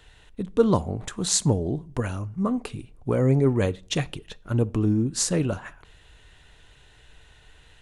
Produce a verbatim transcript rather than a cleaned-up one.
It belonged to a small brown monkey wearing a red jacket and a blue sailor hat.